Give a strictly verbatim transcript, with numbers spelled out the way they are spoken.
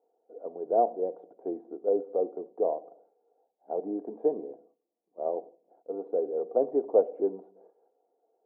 and without the expertise that those folk have got, how do you continue? Well, as I say, there are plenty of questions.